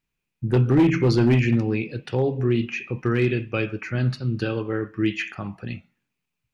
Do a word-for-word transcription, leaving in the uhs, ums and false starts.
The bridge was originally a toll bridge operated by the Trenton Delaware Bridge Company.